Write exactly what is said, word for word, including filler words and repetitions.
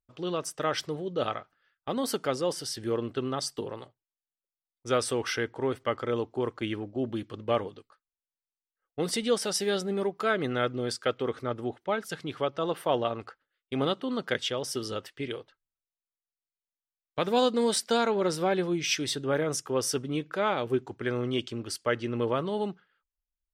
отплыл от страшного удара, а нос оказался свернутым на сторону. Засохшая кровь покрыла коркой его губы и подбородок. Он сидел со связанными руками, на одной из которых на двух пальцах не хватало фаланг, и монотонно качался взад-вперед. Подвал одного старого разваливающегося дворянского особняка, выкупленного неким господином Ивановым,